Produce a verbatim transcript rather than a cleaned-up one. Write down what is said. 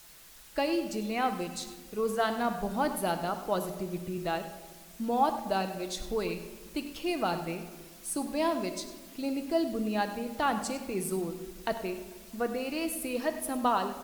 ਕਈ ਜ਼ਿਲ੍ਹਿਆਂ ਵਿੱਚ ਰੋਜ਼ਾਨਾ ਬਹੁਤ ਜ਼ਿਆਦਾ ਪੌਜ਼ਿਟਿਵਿਟੀ ਦਰ, ਮੌਤ ਦਰ ਵਿੱਚ ਹੋਏ ਤਿੱਖੇ ਵਾਧੇ, ਸੂਬਿਆਂ ਵਿੱਚ ਕਲੀਨਿਕਲ ਬੁਨਿਆਦੀ ਢਾਂਚੇ ਤੇ ਜ਼ੋਰ ਅਤੇ ਵਧੇਰੇ ਸਿਹਤ ਸੰਭਾਲ